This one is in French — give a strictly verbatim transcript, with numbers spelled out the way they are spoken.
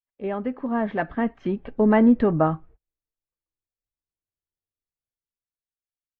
et en décourage la pratique au Manitoba.